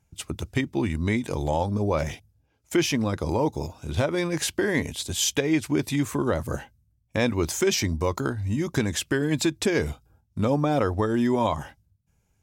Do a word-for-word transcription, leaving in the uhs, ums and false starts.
It's with the people you meet along the way. Fishing like a local is having an experience that stays with you forever. And with Fishing Booker, you can experience it too, no matter where you are.